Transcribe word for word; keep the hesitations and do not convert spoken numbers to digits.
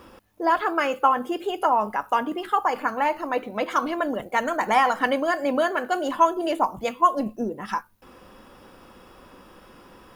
แล้วทำไมตอนที่พี่จองกับตอนที่พี่เข้าไปครั้งแรกทำไมถึงไม่ทำให้มันเหมือนกันตั้งแต่แรกล่ะคะในเมื่อในเมื่อมันก็มีห้องที่มีสองเตียงห้องอื่นๆนะคะ